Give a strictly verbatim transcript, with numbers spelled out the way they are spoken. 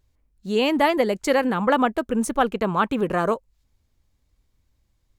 ஏன் தான் இந்த லெக்சரர் நம்மள மட்டும் பிரின்சிபால் கிட்ட மாட்டி விடுறாரோ?